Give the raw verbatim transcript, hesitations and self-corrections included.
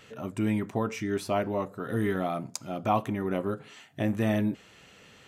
of doing your porch or your sidewalk or, or your um, uh, balcony or whatever. And then